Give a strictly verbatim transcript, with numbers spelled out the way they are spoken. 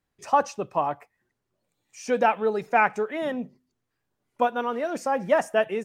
touch the puck, should that really factor in? But then on the other side, yes, that is